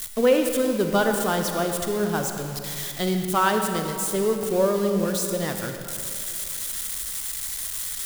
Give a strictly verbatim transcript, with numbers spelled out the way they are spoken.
Away flew the butterfly's wife to her husband, and in five minutes they were quarreling worse than ever.